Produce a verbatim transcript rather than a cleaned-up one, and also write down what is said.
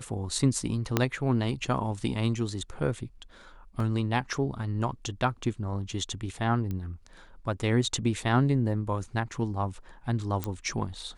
For since the intellectual nature of the angels is perfect, only natural and not deductive knowledge is to be found in them, but there is to be found in them both natural love and love of choice.